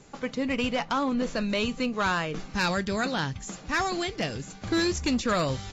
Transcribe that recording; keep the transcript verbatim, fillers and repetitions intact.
opportunity to own this amazing ride. Power door locks, power windows, cruise control,